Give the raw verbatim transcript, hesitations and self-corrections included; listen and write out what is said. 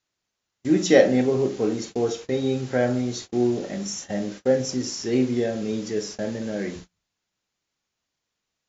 Juchat Neighborhood Police Force, Peiying Primary School and Saint Francis Xavier Major Seminary.